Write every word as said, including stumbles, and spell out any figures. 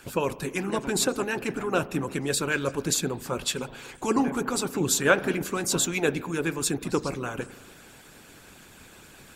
forte, e non ho pensato neanche per un attimo che mia sorella potesse non farcela. Qualunque cosa fosse, anche l'influenza suina di cui avevo sentito parlare.